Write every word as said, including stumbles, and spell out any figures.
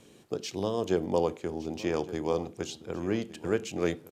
much larger molecules than G L P one, which are originally